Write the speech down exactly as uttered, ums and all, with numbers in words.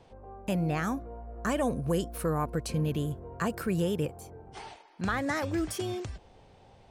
And now, I don't wait for opportunity, I create it. My night routine?